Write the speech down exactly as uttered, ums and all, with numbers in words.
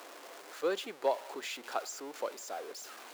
Virgie bought Kushikatsu for Isaias.